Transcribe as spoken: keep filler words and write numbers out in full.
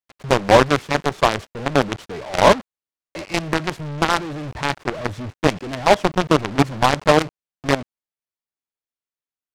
the larger sample size form, which they are, and they're just not as impactful as you think. And I also think there's a reason why, Kelly. You know,